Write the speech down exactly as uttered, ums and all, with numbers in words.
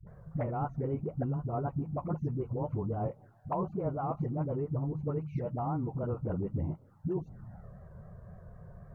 खैरात करे कि अल्लाह ताला की पकड़ से बेखौफ हो जाए और उसके अज़ाब से न डरे तो हम उस पर एक शैतान मुकर्रर कर देते हैं जो